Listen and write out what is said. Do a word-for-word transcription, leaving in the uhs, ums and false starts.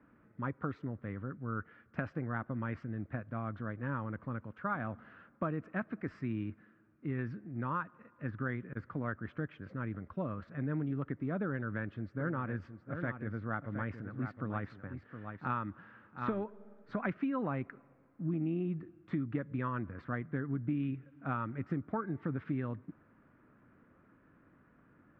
my personal favorite. We're testing rapamycin in pet dogs right now in a clinical trial, but its efficacy is not as great as caloric restriction. It's not even close. And then when you look at the other interventions, they're not as they're effective not as, as rapamycin, at least for lifespan. Um, so, so I feel like we need to get beyond this, right? There would be, um, it's important for the field